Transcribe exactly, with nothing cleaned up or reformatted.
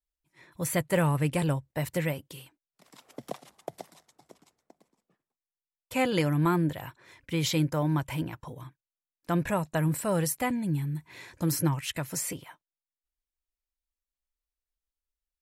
och sätter av i galopp efter Reggie. Kelly och de andra bryr sig inte om att hänga på. De pratar om föreställningen de snart ska få se.